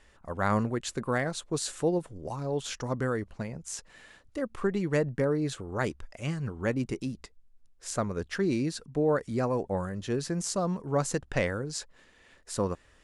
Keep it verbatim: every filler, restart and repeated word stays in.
around which the grass was full of wild strawberry plants, their pretty red berries ripe and ready to eat. Some of the trees bore yellow oranges and some russet pears, so the